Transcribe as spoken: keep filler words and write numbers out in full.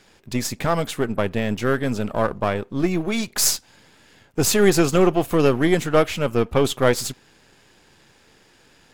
D C Comics, written by Dan Jurgens and art by Lee Weeks. The series is notable for the reintroduction of the post-crisis